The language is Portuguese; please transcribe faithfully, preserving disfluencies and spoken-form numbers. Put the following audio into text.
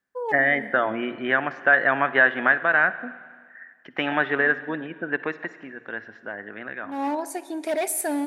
É, então, e, e é uma cidade, é uma viagem mais barata, que tem umas geleiras bonitas, depois pesquisa por essa cidade, é bem legal. Nossa, que interessante.